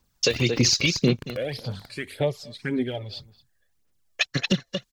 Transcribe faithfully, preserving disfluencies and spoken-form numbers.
Tatsächlich die Skiken. Echt? Okay, krass, ich kenne die gar nicht.